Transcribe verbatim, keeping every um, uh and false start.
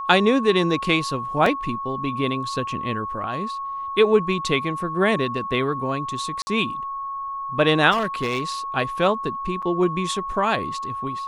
I knew that in the case of white people beginning such an enterprise, it would be taken for granted that they were going to succeed. But in our case, I felt that people would be surprised if we